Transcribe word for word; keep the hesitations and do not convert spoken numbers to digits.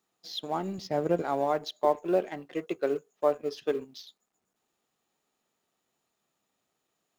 He has won several awards, popular and critical, for his films.